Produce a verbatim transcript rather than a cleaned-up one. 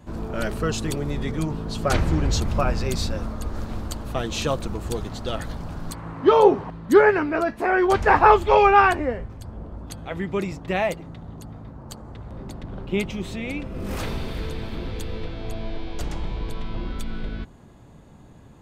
All right, first thing we need to do is find food and supplies ASAP. Find shelter before it gets dark. Yo! You're in the military? What the hell's going on here? Everybody's dead. Can't you see?